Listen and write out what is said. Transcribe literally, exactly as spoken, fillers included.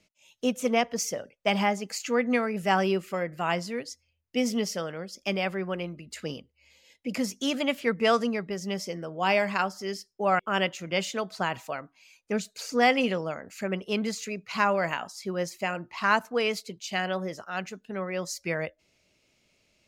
It's an episode that has extraordinary value for advisors, business owners, and everyone in between. Because even if you're building your business in the wirehouses or on a traditional platform, there's plenty to learn from an industry powerhouse who has found pathways to channel his entrepreneurial spirit